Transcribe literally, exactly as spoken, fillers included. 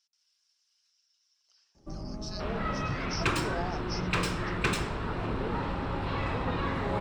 Alexander.